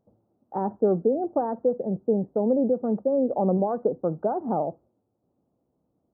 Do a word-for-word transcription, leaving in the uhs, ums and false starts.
After being in practice and seeing so many different things on the market for gut health,